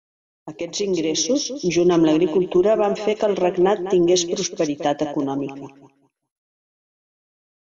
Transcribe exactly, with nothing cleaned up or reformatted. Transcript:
Aquests ingressos, junt amb l'agricultura, van fer que el regnat tingués prosperitat econòmica.